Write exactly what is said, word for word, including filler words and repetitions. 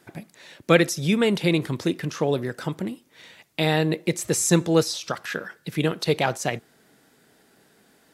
But it's you maintaining complete control of your company. And it's the simplest structure if you don't take outside